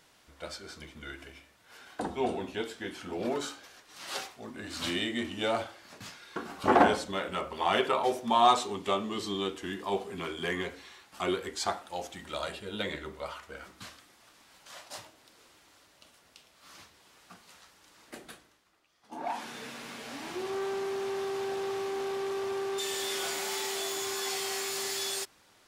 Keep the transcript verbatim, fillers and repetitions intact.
Das ist nicht nötig. So, und jetzt geht's los und ich säge hier zuerst mal in der Breite auf Maß und dann müssen sie natürlich auch in der Länge alle exakt auf die gleiche Länge gebracht werden.